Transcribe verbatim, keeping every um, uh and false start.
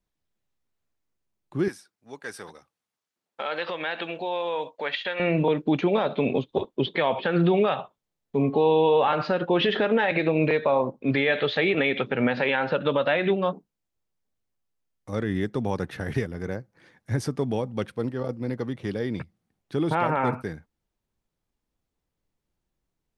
Quiz वो कैसे होगा? आ, देखो मैं तुमको क्वेश्चन बोल पूछूंगा, तुम उसको उसके ऑप्शंस दूंगा। तुमको आंसर कोशिश करना है कि तुम दे पाओ। दिया तो सही, नहीं तो फिर मैं सही आंसर तो बता ही दूंगा। अरे ये तो बहुत अच्छा आइडिया लग रहा है। ऐसे तो बहुत बचपन के बाद मैंने कभी खेला ही नहीं। चलो हाँ स्टार्ट हाँ। करते हैं।